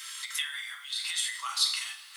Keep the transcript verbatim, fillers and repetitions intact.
Music theory or music history class again.